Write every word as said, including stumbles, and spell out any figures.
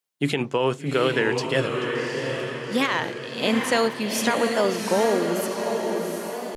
you can both go there together. Yeah, and so if you start with those goals,